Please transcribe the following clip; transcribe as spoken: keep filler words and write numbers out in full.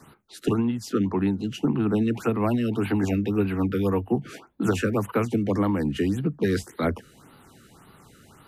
stronnictwem politycznym, które nieprzerwanie od osiemdziesiątego dziewiątego roku zasiada w każdym parlamencie. I zwykle jest tak,